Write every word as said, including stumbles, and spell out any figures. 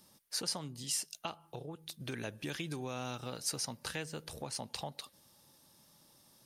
soixante-dix A route de la Buridoire, soixante-treize, trois cent trente